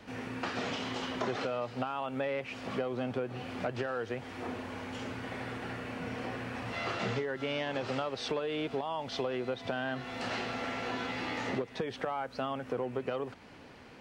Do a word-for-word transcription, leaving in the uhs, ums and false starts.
Just a nylon mesh that goes into a, a jersey. And here again is another sleeve, long sleeve this time, with two stripes on it that'll go to the